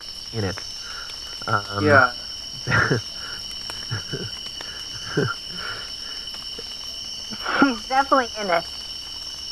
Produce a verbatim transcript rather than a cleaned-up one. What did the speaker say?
in it. Um, yeah. He's definitely in it.